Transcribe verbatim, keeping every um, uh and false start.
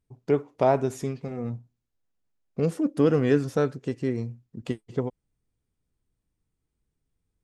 preocupado assim com, com o futuro mesmo, sabe? Do que que, o que que eu vou